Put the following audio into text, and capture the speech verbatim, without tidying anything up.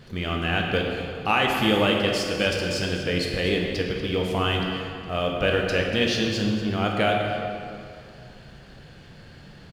me on that, but I feel like it's the best incentive-based pay, and typically you'll find uh, better technicians. And you know, I've got